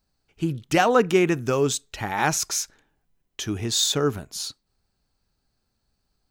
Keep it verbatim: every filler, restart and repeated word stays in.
He delegated those tasks to his servants.